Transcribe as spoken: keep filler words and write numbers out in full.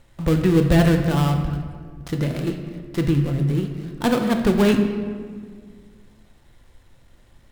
or do a better job today to be worthy. I don't have to wait